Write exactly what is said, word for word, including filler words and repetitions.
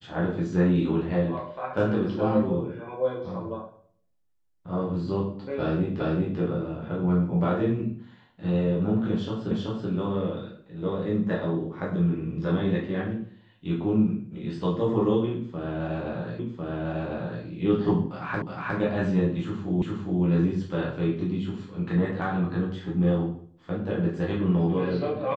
مش عارف ازاي يقولها لك. اه، فانت فهتثبت له بتقول عنده له. ان هو يوصل اه. لها. اه بالظبط، ماشي. فدي فدي بتبقى حاجة مهمة. وبعدين آه، ممكن الشخص اللي هو اللي هو انت او حد من زمايلك يعني يكون يستلطفوا الراجل ف فيطلب حاجة ازيد، يشوفه يشوفه لذيذ ف... فيبتدي يشوف امكانيات اعلى ما كانتش في دماغه، فانت بتسهله الموضوع ده بالظبط. اه،